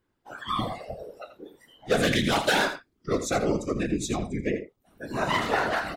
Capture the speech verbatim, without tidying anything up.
Il y avait du gratin. Claude Sarraute venait aussi en cuvée.